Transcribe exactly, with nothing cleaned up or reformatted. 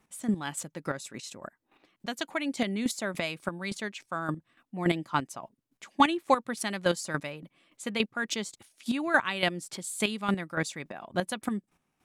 and less at the grocery store. That's according to a new survey from research firm Morning Consult. twenty-four percent of those surveyed said they purchased fewer items to save on their grocery bill. That's up from